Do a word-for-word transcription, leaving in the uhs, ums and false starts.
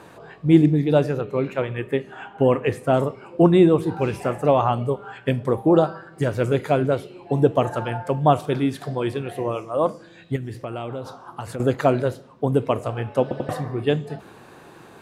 Mil y mil gracias a todo el gabinete por estar unidos y por estar trabajando en procura de hacer de Caldas un departamento más feliz, como dice nuestro gobernador, y en mis palabras, hacer de Caldas un departamento más incluyente.